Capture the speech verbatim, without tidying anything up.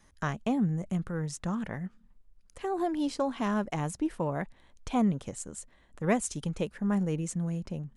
I am the emperor's daughter. Tell him he shall have, as before, ten kisses. The rest he can take from my ladies-in-waiting.